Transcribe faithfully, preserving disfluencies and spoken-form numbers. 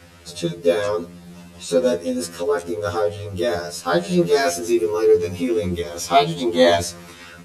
tube down so that it is collecting the hydrogen gas. Hydrogen gas is even lighter than helium gas. Hydrogen gas